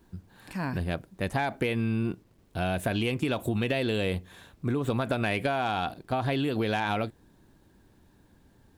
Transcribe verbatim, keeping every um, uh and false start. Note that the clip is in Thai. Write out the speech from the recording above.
นะครับแต่ถ้าเป็นสัตว์เลี้ยงที่เราคุมไม่ได้เลยไม่รู้ผสมพันธุ์ตอนไหนก็ก็ให้เลือกเวลาเอาแล้ว